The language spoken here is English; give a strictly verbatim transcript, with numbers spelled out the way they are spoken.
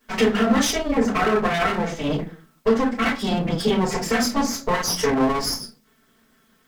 After publishing his autobiography, Otapaki became a successful sports journalist.